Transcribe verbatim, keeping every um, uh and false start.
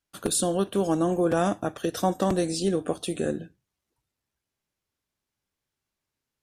marque son retour en Angola après trente ans d'exil au Portugal.